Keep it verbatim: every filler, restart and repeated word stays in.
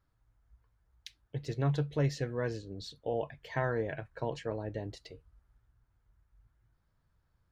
It is not a place of residence or a carrier of cultural identity.